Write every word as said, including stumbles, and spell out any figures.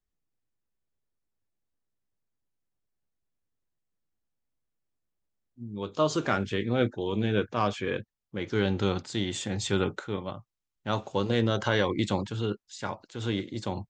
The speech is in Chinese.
嗯我倒是感觉，因为国内的大学每个人都有自己选修的课嘛，然后国内呢，它有一种就是小，就是一一种